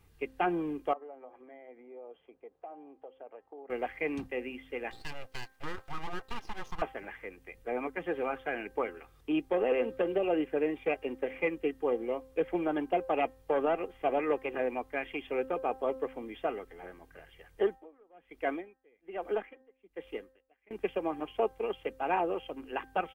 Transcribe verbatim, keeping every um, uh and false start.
que tanto hablan los medios y que tanto se recurre, la gente dice, la gente, la democracia no se basa en la gente, la democracia se basa en el pueblo. Y poder entender la diferencia entre gente y pueblo es fundamental para poder saber lo que es la democracia y sobre todo para poder profundizar lo que es la democracia. El pueblo básicamente, digamos, la gente existe siempre. La gente somos nosotros, separados, son las personas